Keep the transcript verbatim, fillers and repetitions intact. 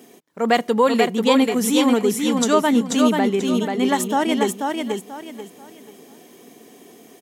Roberto Bolle Roberto diviene Bolle così diviene uno dei più giovani primi ballerini nella storia del